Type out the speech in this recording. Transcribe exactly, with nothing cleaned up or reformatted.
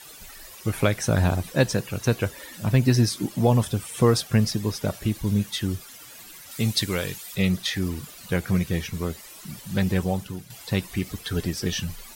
reflex I have, et cetera, et cetera. I think this is one of the first principles that people need to integrate into their communication work when they want to take people to a decision.